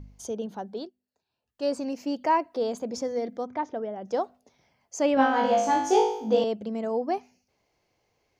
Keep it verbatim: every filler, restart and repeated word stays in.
serie infantil, que significa que este episodio del podcast lo voy a dar yo. Soy Eva María Sánchez, de Primero V.